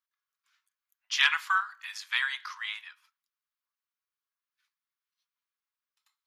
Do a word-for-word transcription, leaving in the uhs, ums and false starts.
Jennifer is very creative.